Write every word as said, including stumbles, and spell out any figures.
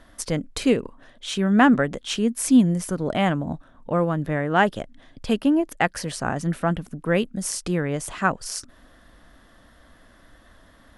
instant, too, she remembered that she had seen this little animal, or one very like it, taking its exercise in front of the great mysterious house.